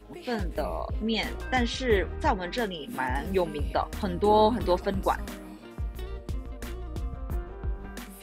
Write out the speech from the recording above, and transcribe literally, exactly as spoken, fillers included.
份的面，但是在我们这里蛮有名的，很多很多分馆。